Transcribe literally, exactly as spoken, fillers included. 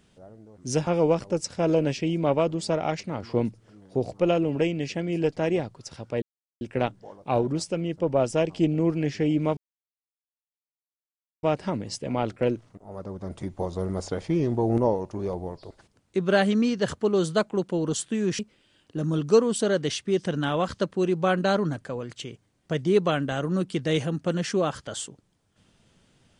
زه هغه وخت څخه له نشهیي موادو سره آشنا شوم، خو خپله لومړۍ نشه مې له تریاکو څخه پیل کړه او وروسته مې په بازار کې نور نشهیي مواد هم استعمال کړل. آمده بودم توی بازار مصرفی با اونا روی آوردم. ابراهیمي د خپلو زده کړو په وروستیو له ملګرو سره د شپې تر ناوخته پورې بانډارونه کول چې په دې بانډارونو کې دی هم په نشو اخته سو.